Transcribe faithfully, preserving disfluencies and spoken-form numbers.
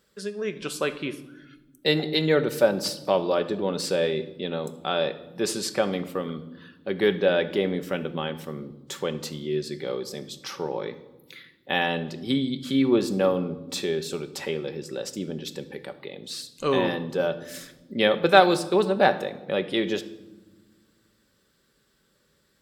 amazing league, just like Keith. In in your defense, Pablo, I did want to say, you know, I, this is coming from a good uh, gaming friend of mine from twenty years ago. His name was Troy. And he he was known to sort of tailor his list, even just in pickup games. Oh. And, uh, you know, but that was, it wasn't a bad thing. Like, you just